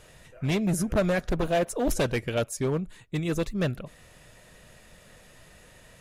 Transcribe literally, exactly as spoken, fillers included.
Nehmen die Supermärkte bereits Osterdekorationen in ihr Sortiment auf?